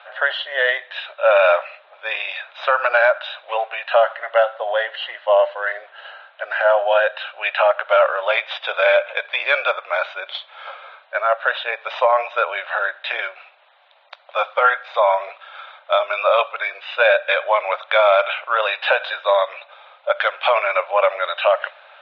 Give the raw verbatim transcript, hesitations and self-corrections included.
Appreciate uh, the sermonette. We'll be talking about the wave sheaf offering and how what we talk about relates to that at the end of the message. And I appreciate the songs that we've heard too. The third song um, in the opening set, At One With God, really touches on a component of what I'm going to talk about.